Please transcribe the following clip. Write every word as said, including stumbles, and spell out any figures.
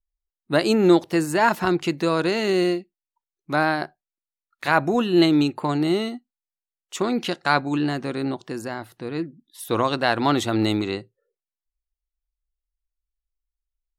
و این نقطه ضعف هم که داره و قبول نمیکنه، چون که قبول نداره نقطه ضعف داره، سراغ درمانش هم نمیره.